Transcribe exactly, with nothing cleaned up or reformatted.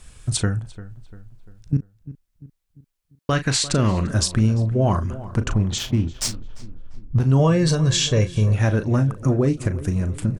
Answer. Like a stone as being warm between sheets. The noise and the shaking had at length awakened the infant,